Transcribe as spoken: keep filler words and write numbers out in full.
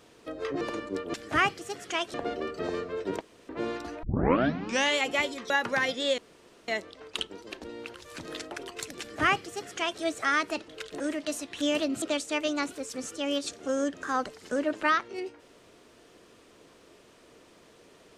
Clark, is it striking? Good, I got your bub right here. Clark, does it strike you as odd that Uter disappeared and they're serving us this mysterious food called Uterbraten?